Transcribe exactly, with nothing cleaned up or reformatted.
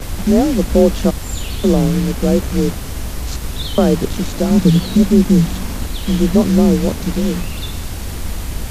Now the poor child alone in the great wood, afraid that she started a heavy wish and did not know what to do.